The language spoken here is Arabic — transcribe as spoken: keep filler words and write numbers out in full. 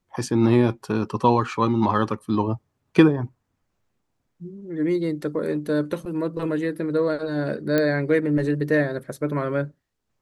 بحيث إن هي ت- تطور شوية من مهاراتك في اللغة كده يعني. جميل. انت كو... انت بتاخد مواد برمجيه ترم ده، وانا ده يعني قريب من المجال بتاعي، انا في حاسبات ومعلومات.